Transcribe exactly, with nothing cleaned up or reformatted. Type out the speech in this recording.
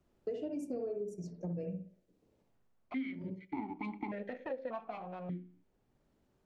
Deixa ele ser o exercício também. Sim, sim, tem que ter muita força na palma, né?